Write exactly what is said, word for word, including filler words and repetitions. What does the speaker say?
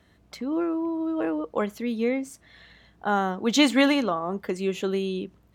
two or, or three years, uh, which is really long because usually